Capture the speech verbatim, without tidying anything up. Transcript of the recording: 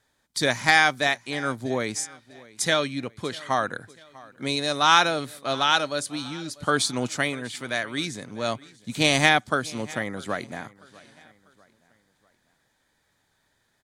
to have that inner voice tell you to push harder. I mean, a lot of a lot of us, we use personal trainers for that reason. Well, you can't have personal trainers right now.